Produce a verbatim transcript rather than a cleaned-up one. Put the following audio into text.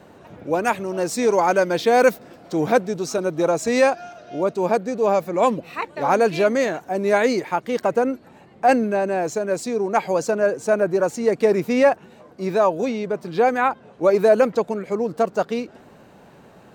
ونحن نسير على مشارف تهدد السنة الدراسية وتهددها في العمق. على الجميع أن يعي حقيقة أننا سنسير نحو سنة, سنة دراسية كارثية إذا غيبت الجامعة وإذا لم تكن الحلول ترتقي